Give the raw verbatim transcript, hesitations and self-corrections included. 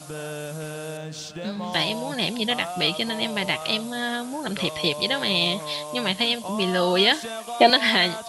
Tại em muốn làm gì đó đặc biệt cho nên em bày đặt em muốn làm thiệp thiệp vậy đó mà. Nhưng mà thấy em cũng bị lười á, cho nên là